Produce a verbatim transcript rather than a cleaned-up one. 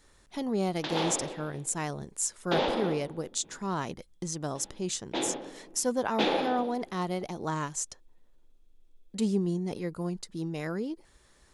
Henrietta gazed at her in silence for a period which tried Isabel's patience, so that our heroine added at last, "Do you mean that you're going to be married?"